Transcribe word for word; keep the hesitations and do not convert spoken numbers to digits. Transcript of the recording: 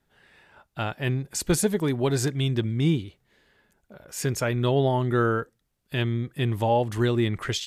Uh, and specifically, what does it mean to me uh, since I no longer am involved really in Christianity?